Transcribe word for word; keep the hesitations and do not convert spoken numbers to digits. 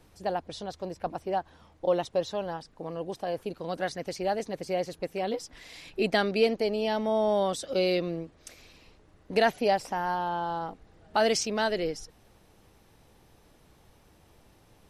Las personas con discapacidad o las personas, como nos gusta decir, con otras necesidades, necesidades especiales. Y también teníamos, eh, gracias a padres y madres